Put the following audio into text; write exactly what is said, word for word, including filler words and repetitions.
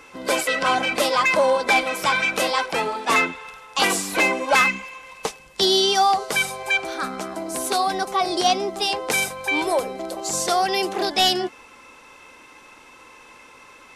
E si morde la coda e non sa che la coda è sua. Io ah, sono caliente, molto, sono imprudente.